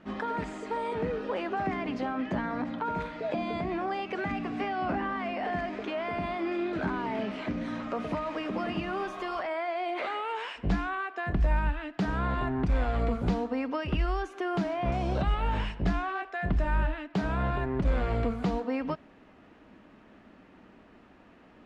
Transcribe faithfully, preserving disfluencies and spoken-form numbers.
We've already jumped down all in. We can make it feel right again, like before we were used to it. Da, da, da, da, da. Before we were used to it. Da, da, da, da, da. Before we were